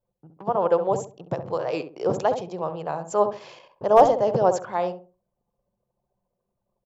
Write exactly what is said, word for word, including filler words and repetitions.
one of the most impactful. Like it was life changing for me lah. So when I watched the entire thing I was crying